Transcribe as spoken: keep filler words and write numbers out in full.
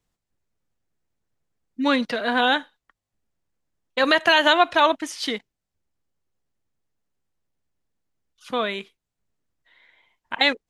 Muito, aham. Eu me atrasava pra aula pra assistir. Foi.